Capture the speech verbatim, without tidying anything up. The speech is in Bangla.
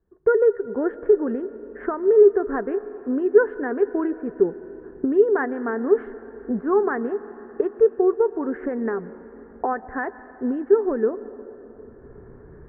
পুত্তলিক গোষ্ঠীগুলি সম্মিলিতভাবে মিজোস নামে পরিচিত। মি মানে মানুষ, জো মানে একটি পূর্বপুরুষের নাম, অর্থাৎ মিজো হল